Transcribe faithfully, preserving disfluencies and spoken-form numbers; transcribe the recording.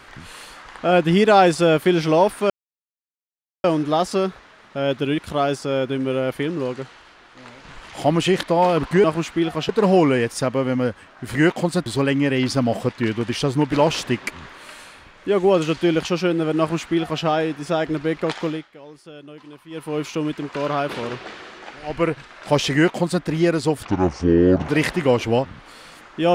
Äh, die Hinreise viel schlafen und lesen. Äh, der Rückreise schauen wir äh, Film schauen. Kann man sich da gut nach dem Spiel kannst du erholen, jetzt, eben, wenn man früher so lange Reisen machen tut? Oder ist das nur Belastung? Ja gut, es ist natürlich schon schöner, wenn du nach dem Spiel kannst in dein eigenes Bett liegen als äh, noch vier, fünf Stunden mit dem Car heimfahren. Aber kannst du dich gut konzentrieren, so auf die Richtung gehst, was?